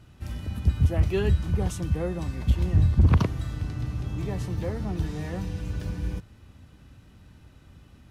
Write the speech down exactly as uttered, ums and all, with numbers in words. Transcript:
Is that good? You got some dirt on your chin. You got some dirt under there.